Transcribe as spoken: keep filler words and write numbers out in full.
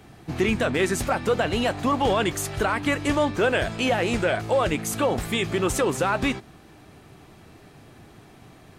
trinta meses para toda a linha Turbo Onix, Tracker e Montana. E ainda, Onix com F I P no seu usado e